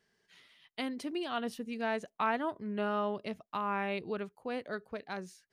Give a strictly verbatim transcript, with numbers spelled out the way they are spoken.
And to be honest with you guys, I don't know if I would have quit or quit as